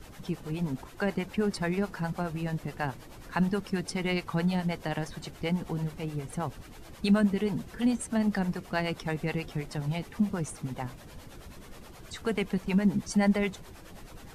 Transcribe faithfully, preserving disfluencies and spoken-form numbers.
기구인 국가대표 전력강화위원회가 감독 교체를 건의함에 따라 소집된 오늘 회의에서 임원들은 클린스만 감독과의 결별을 결정해 통보했습니다. 축구대표팀은 지난달